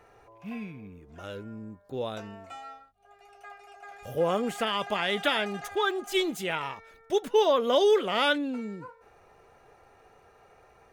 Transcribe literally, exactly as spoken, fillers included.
玉门关。黄沙百战穿金甲，不破楼兰